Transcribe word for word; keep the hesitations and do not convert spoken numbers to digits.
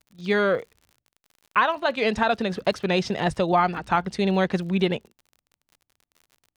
you're, I don't feel like you're entitled to an ex- explanation as to why I'm not talking to you anymore, because we didn't